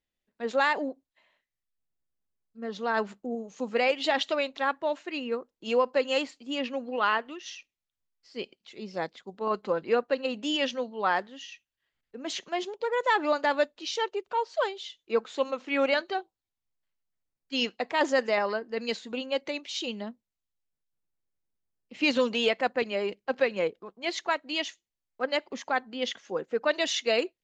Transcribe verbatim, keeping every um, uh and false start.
Mas lá o, mas lá o, o fevereiro já estou a entrar para o frio. E eu apanhei dias nublados. Sim, des- exato, desculpa, o outono. Eu apanhei dias nublados, mas, mas muito agradável. Eu andava de t-shirt e de calções. Eu que sou uma friorenta, tive a casa dela, da minha sobrinha, tem piscina. Fiz um dia que apanhei, apanhei. Nesses quatro dias, onde é que os quatro dias que foi? Foi quando eu cheguei.